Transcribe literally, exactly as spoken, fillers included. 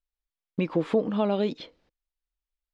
mikrofonholderi,